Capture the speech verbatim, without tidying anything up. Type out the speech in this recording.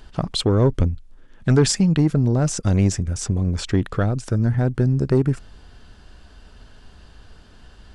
Shops were open, and there seemed even less uneasiness among the street crowds than there had been the day before.